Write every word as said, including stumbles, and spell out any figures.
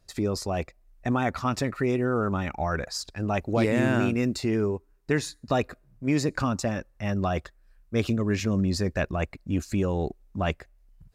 feels like, am I a content creator or am I an artist? And like what yeah. you lean into, there's like music content and like making original music that like you feel like